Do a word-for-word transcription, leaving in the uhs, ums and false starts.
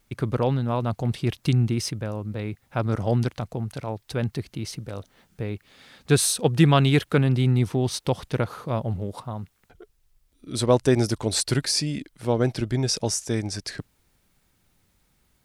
ik bronnen wel, dan komt hier tien decibel bij. Hebben we er honderd, dan komt er al twintig decibel bij. Dus op die manier kunnen die niveaus toch terug uh, omhoog gaan. Zowel tijdens de constructie van windturbines als tijdens het